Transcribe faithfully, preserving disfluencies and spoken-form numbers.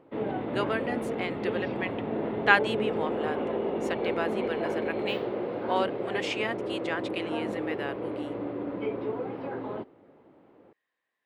Governance and development تادیبی معاملات سٹے بازی پر نظر رکھنے اور منشیات کی جانچ کے لیے ذمہ دار ہوگی۔